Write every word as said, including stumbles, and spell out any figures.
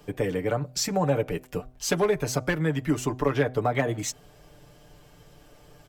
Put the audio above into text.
Telegram Simone Repetto. Se volete saperne di più sul progetto, magari vi